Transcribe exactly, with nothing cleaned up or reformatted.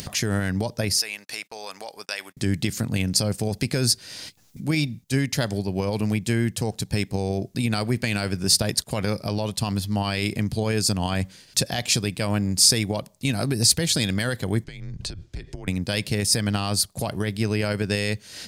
structure and what they see in people and what they would do differently and so forth, because we do travel the world and we do talk to people. You know, we've been over the States quite a, a lot of times, my employers and I, to actually go and see what, you know, especially in America, we've been to pet boarding and daycare seminars quite regularly over there.